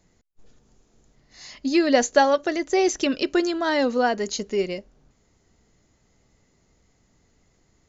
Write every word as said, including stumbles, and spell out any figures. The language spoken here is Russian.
Юля стала полицейским и понимаю влада четыре